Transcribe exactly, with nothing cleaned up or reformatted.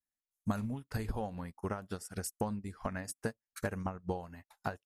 Malmultaj homoj kuraĝas respondi honeste per malbone al